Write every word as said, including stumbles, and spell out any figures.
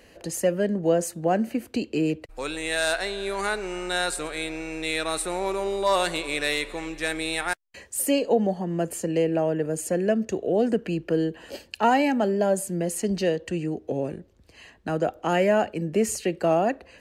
Chapter seven, verse one fifty-eight. قُلْ يَا أَيُّهَا النَّاسُ إِنِّي رَسُولُ اللَّهِ إِلَيْكُمْ جَمِيعًا. Say, O Muhammad sallallahu alaihi wasallam, to all the people, I am Allah's messenger to you all. Now the ayah in this regard